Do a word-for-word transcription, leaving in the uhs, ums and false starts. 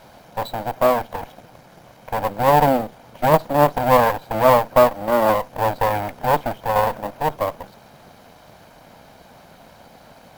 This is the fire station. To the building just north of us, the yellow pipe mirror, was a grocery store and a post office.